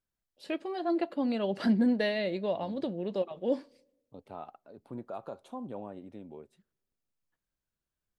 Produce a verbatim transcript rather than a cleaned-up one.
슬픔의 삼각형이라고 봤는데 이거 어, 아무도 모르더라고. 어, 다 보니까 아까 처음 영화 이름이 뭐였지?